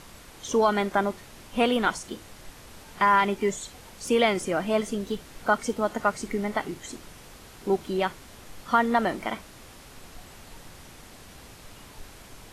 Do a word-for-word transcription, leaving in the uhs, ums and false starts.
Suomentanut Helinaski. Äänitys Silensio Helsinki kaksituhattakaksikymmentäyksi. Lukija Hanna Mönkärä.